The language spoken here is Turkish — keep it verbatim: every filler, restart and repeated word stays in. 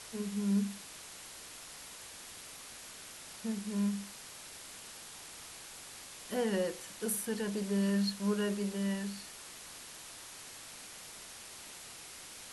Hı hı. Hı hı. Evet, ısırabilir, vurabilir.